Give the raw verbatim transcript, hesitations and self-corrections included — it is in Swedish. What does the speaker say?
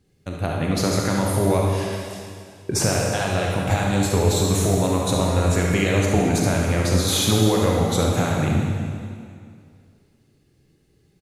en tärning. Och sen så kan man få så här ally companions då, så då får man också använda sig av deras bonustärningar och sen så slår de också en tärning.